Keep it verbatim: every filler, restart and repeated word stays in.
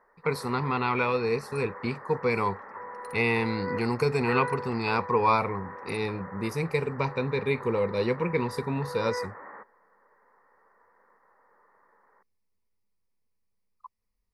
Personas me han hablado de eso, del pisco, pero em, yo nunca he tenido la oportunidad de probarlo. Em, dicen que es bastante rico, la verdad. Yo porque no sé cómo se hace.